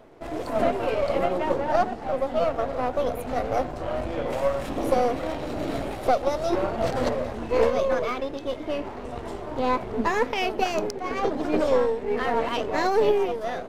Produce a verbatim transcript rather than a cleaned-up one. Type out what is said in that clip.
Oh, over here, but I think it's kinda. So, is that yummy? Are we waiting on Addie to get here? Yeah. Oh, her says bye. Alright, oh, here we will.